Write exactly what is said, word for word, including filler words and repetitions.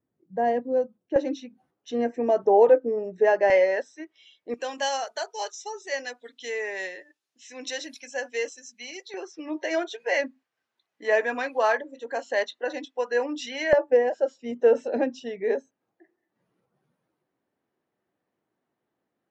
Da época que a gente tinha filmadora com V H S, então dá, dá dó desfazer, né? Porque se um dia a gente quiser ver esses vídeos, não tem onde ver. E aí minha mãe guarda o videocassete pra gente poder um dia ver essas fitas antigas.